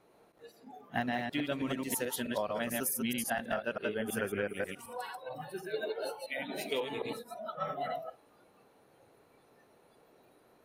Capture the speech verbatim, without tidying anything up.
An active community section organizes meetings and other events regularly.